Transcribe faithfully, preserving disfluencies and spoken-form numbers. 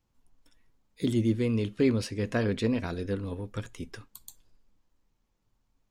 Egli divenne il primo segretario generale del nuovo partito.